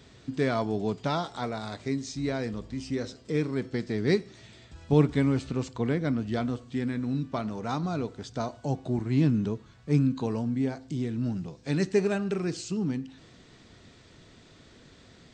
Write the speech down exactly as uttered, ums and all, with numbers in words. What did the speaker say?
a Bogotá, a la agencia de noticias R P T V, porque nuestros colegas nos, ya nos tienen un panorama de lo que está ocurriendo en Colombia y el mundo. En este gran resumen